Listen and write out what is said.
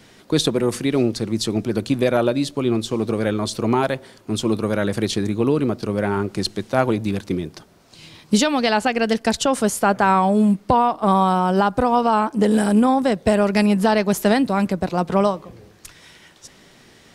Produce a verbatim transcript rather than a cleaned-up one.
Questo per offrire un servizio completo. A chi verrà alla Dispoli non solo troverà il nostro mare, non solo troverà le frecce tricolori, ma troverà anche spettacoli e divertimento. Diciamo che la Sagra del Carciofo è stata un po' uh, la prova del nove per organizzare questo evento, anche per la Proloco.